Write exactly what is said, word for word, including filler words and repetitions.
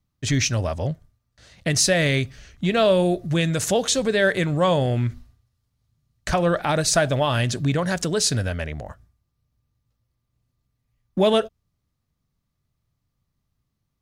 institutional level and say, you know, when the folks over there in Rome color outside the lines, we don't have to listen to them anymore. Well, it